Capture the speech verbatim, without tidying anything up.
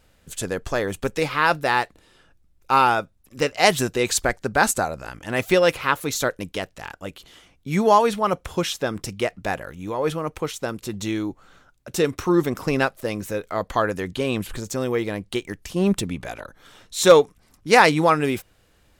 to their players, but they have that uh, that edge that they expect the best out of them. And I feel like Hafley's starting to get that. Like, you always want to push them to get better. You always want to push them to do, to improve and clean up things that are part of their games, because it's the only way you're going to get your team to be better. So, yeah, you want them to be